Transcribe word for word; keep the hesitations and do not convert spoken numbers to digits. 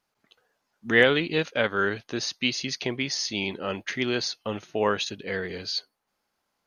Rarely if ever this species can be seen on treeless unforested areas.